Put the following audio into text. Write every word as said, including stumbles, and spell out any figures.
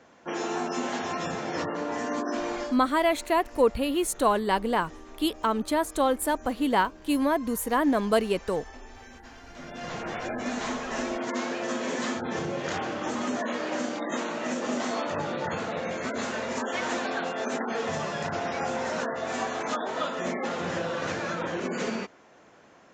महाराष्ट्रात कोठेही स्टॉल लागला की आमच्या स्टॉलचा पहिला किंवा दुसरा नंबर येतो.